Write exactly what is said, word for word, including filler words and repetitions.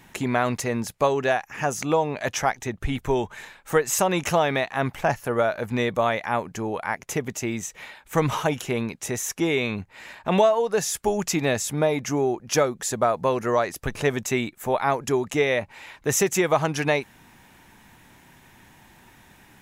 Rocky Mountains, Boulder has long attracted people for its sunny climate and plethora of nearby outdoor activities, from hiking to skiing. And while all the sportiness may draw jokes about Boulderites' proclivity for outdoor gear, the city of one hundred eight